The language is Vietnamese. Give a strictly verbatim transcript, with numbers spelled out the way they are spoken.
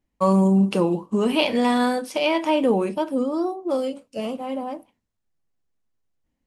ờ, kiểu hứa hẹn là sẽ thay đổi các thứ rồi đấy đấy đấy.